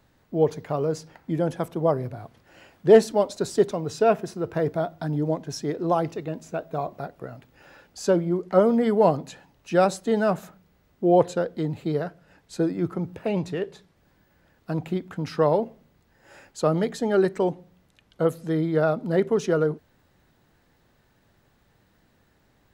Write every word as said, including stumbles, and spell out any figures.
watercolours you don't have to worry about. This wants to sit on the surface of the paper and you want to see it light against that dark background. So you only want just enough water in here so that you can paint it and keep control. So I'm mixing a little of the uh, Naples yellow